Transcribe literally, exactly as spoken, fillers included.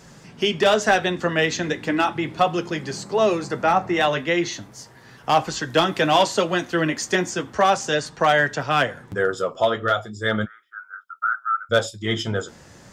He does have information that cannot be publicly disclosed about the allegations. Officer Duncan also went through an extensive process prior to hire. There's a polygraph examination, there's a background investigation, there's a